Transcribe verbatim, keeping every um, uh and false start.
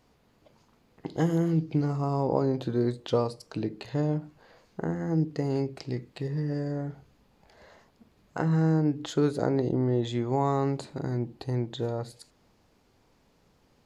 And now all you need to do is just click here and then click here and choose any image you want, and then just